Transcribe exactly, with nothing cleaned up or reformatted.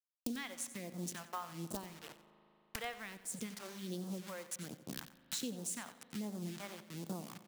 He might have spared himself all anxiety. Whatever accidental meaning her words might have, she herself never meant anything at all.